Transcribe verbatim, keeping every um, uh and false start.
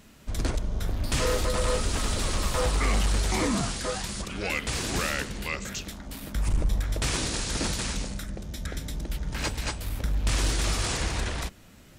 One frag left.